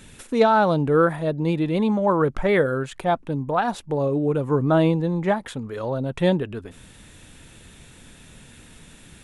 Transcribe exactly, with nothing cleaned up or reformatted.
If the Islander had needed any more repairs, Captain Blastblow would have remained in Jacksonville and attended to them.